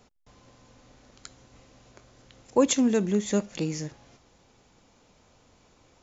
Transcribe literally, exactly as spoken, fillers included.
очень люблю сюрпризы